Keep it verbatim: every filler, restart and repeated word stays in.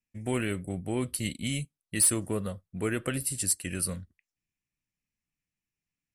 более глубокий и, если угодно, более политический резон.